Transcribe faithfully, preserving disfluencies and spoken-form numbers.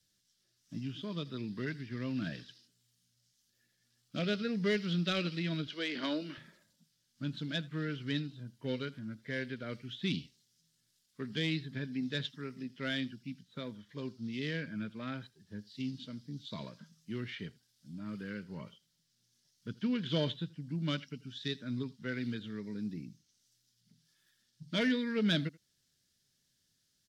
And you saw that little bird with your own eyes. Now, that little bird was undoubtedly on its way home when some adverse wind had caught it and had carried it out to sea. For days it had been desperately trying to keep itself afloat in the air, and at last it had seen something solid, your ship, and now there it was. But too exhausted to do much but to sit and look very miserable indeed. Now you'll remember